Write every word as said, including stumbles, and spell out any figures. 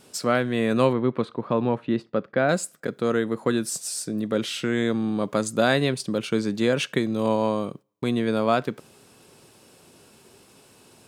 С вами новый выпуск «У холмов есть подкаст», который выходит с небольшим опозданием, с небольшой задержкой, но мы не виноваты.